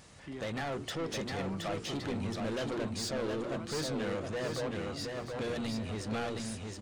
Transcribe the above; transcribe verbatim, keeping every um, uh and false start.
They now tortured him by keeping his malevolent soul a prisoner of their bodies, burning his mouth,